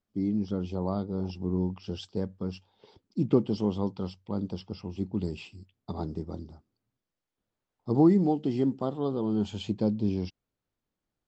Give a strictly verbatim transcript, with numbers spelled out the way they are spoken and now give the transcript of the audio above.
pins, argelagues, brucs, estepes i totes les altres plantes que se'ls hi coneixi, a banda i banda. Avui molta gent parla de la necessitat de gestió